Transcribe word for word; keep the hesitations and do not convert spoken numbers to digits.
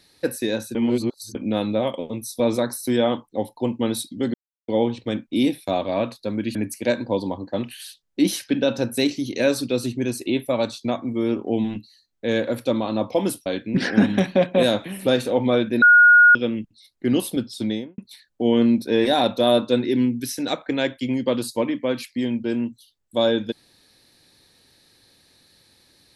jetzt die erste Lösung miteinander. Und zwar sagst du ja, aufgrund meines Übergewichts brauche ich mein E-Fahrrad, damit ich eine Zigarettenpause machen kann. Ich bin da tatsächlich eher so, dass ich mir das E-Fahrrad schnappen will, um äh, öfter mal an der Pommes halten, um ja, vielleicht auch mal den anderen Genuss mitzunehmen. Und äh, ja, da dann eben ein bisschen abgeneigt gegenüber des Volleyballspielen bin, weil